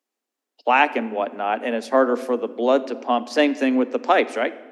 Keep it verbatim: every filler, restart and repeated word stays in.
plaque and whatnot, and it's harder for the blood to pump. Same thing with the pipes, right?